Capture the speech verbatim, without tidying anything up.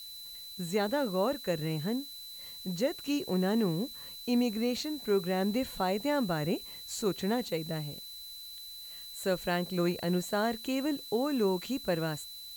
ਜ਼ਿਆਦਾ ਗੌਰ ਕਰ ਰਹੇ ਹਨ, ਜਦ ਕਿ ਉਹਨਾਂ ਨੂੰ ਇਮੀਗ੍ਰੇਸ਼ਨ ਪ੍ਰੋਗਰਾਮ ਦੇ ਫਾਇਦਿਆਂ ਬਾਰੇ ਸੋਚਣਾ ਚਾਹੀਦਾ ਹੈ। ਸਰ ਫਰੈਂਕ ਲੋਈ ਅਨੁਸਾਰ ਕੇਵਲ ਉਹ ਲੋਕ ਹੀ ਪ੍ਰਵਾਸ